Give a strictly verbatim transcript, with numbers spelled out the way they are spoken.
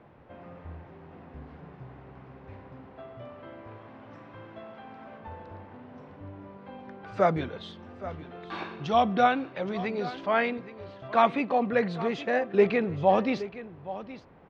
Fabulous, fabulous. Job done, everything is fine. काफी complex dish है, लेकिन बहुत ही